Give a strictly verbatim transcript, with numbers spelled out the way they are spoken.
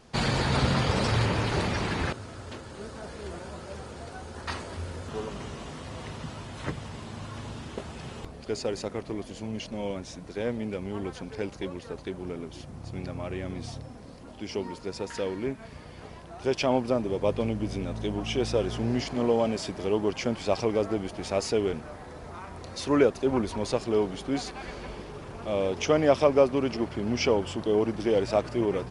დღეს არის საქართველოსთვის უმნიშვნელოვანესი დღე, მინდა მიულოცო მთელ ტყიბულს და ტყიბულელებს წმინდა მარიამის ღვთისმშობლის დღესასწაული. დღეს ჩამობრძანდება ბატონი ბიძინა ტყიბულში, ეს არის უმნიშვნელოვანესი დღე როგორც ჩვენთვის ახალგაზრდებისთვის, ასევე სრულიად ტყიბულის მოსახლეობისთვის. ჩვენი ახალგაზრდული ჯგუფი მუშაობს უკვე ორი დღე არის აქტიურად